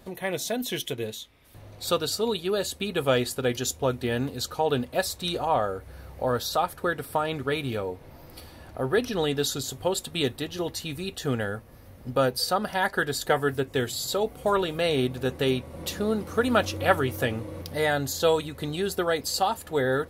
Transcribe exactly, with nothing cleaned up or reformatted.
some kind of sensors to this. So this little U S B device that I just plugged in is called an S D R, or a software-defined radio. Originally this was supposed to be a digital T V tuner, but some hacker discovered that they're so poorly made that they tune pretty much everything, and so you can use the right software